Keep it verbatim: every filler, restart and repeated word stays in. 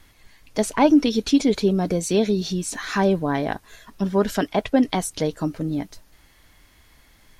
Das eigentliche Titelthema der Serie hieß "High Wire" und wurde von Edwin Astley komponiert.